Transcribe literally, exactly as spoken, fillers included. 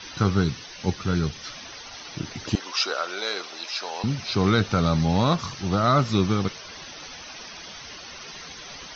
כבד או כליות. כאילו שהלב ראשון שולט על המוח, ואז זה עובר